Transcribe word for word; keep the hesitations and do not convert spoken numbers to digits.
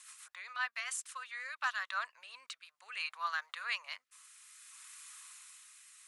do my best for you, but I don't mean to be bullied while I'm doing it.